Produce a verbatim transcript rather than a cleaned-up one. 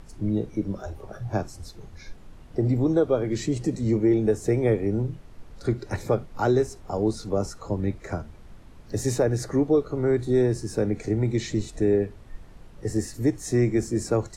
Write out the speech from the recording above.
ist mir eben einfach ein Herzenswunsch. Denn die wunderbare Geschichte, die Juwelen der Sängerin, drückt einfach alles aus, was Comic kann. Es ist eine Screwball-Komödie, es ist eine Krimi-Geschichte, es ist witzig, es ist auch